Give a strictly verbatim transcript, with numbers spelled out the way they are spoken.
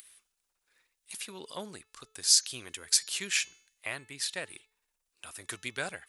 If you will only put this scheme into execution and be steady, nothing could be better.